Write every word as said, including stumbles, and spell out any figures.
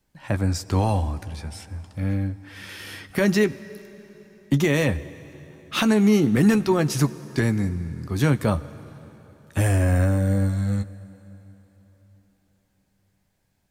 Heaven's Door 들으셨어요. 예. 그러니까 이제 이게 한음이 몇 년 동안 지속되는 거죠. 그러니까 에...